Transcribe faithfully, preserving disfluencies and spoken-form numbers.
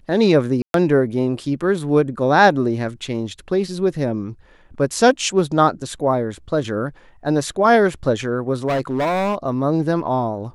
Any of the under gamekeepers would gladly have changed places with him, but such was not the squire's pleasure, and the squire's pleasure was like law among them all.